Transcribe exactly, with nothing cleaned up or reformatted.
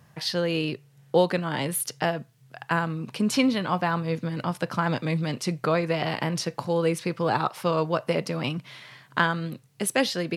actually organised a um, contingent of our movement, of the climate movement, to go there and to call these people out for what they're doing, um, especially